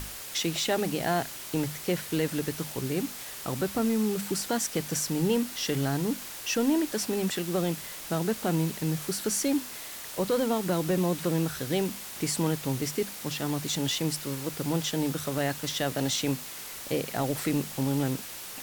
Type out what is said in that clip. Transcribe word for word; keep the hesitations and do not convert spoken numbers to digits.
כשאישה מגיעה עם התקף לב לבית החולים, הרבה פעמים הוא מפוספס כי התסמינים שלנו שונים מתסמינים של גברים, והרבה פעמים הם מפוספסים. אותו דבר בהרבה מאוד דברים אחרים, תסמונת טרומביסטית, כמו שאמרתי שנשים מסתובבות המון שנים בחוויה קשה, ואנשים, הרופאים אומרים להם,